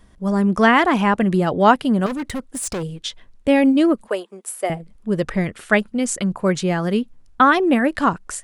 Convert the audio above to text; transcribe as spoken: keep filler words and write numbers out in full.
"Well, I'm glad I happened to be out walking and overtook the stage," their new acquaintance said, with apparent frankness and cordiality. "I'm Mary Cox,